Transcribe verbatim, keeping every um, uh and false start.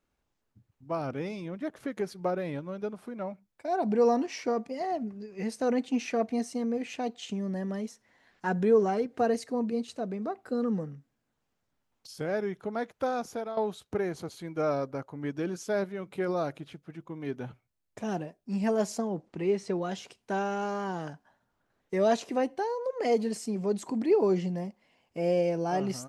Bahrein? Onde é que fica esse Bahrein? Eu não- ainda não fui, não. Cara, abriu lá no shopping. É, restaurante em shopping assim é meio chatinho, né? Mas abriu lá e parece que o ambiente tá bem bacana, mano. Sério? E como é que tá, será os preços, assim, da, da comida? Eles servem o que lá? Que tipo de comida? Cara, em relação ao preço, eu acho que tá. Eu acho que vai estar no médio, assim. Vou descobrir hoje, né? É, lá eles